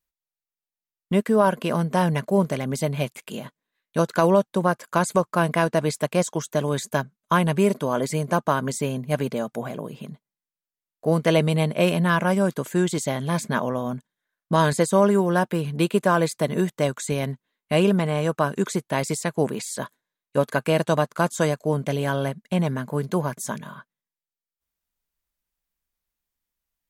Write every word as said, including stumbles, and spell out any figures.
Nykyarki on täynnä kuuntelemisen hetkiä, jotka ulottuvat kasvokkain käytävistä keskusteluista aina virtuaalisiin tapaamisiin ja videopuheluihin. Kuunteleminen ei enää rajoitu fyysiseen läsnäoloon, vaan se soljuu läpi digitaalisten yhteyksien ja ilmenee jopa yksittäisissä kuvissa, jotka kertovat katsojakuuntelijalle enemmän kuin tuhat sanaa.